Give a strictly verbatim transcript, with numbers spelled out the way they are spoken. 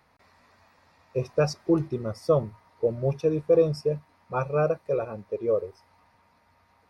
Estas últimas son, con mucha diferencia, más raras que las anteriores.